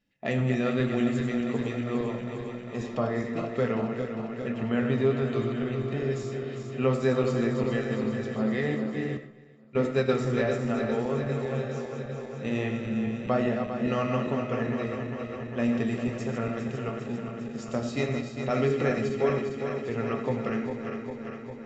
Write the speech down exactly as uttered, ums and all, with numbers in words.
Hay un video de Will Smith comiendo espagueti, pero el primer video del dos mil veinte es los dedos se le convierten en espagueti, los dedos se le hacen albóndigas. Eh, vaya, no, no comprende la inteligencia realmente lo que está haciendo. Tal vez predispone, pero no comprende.